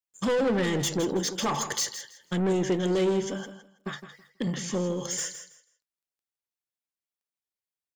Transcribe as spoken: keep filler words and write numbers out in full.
The whole arrangement was clocked by moving a lever back and forth.